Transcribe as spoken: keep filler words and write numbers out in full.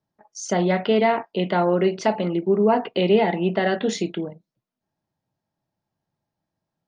saiakera eta oroitzapen liburuak ere argitaratu zituen.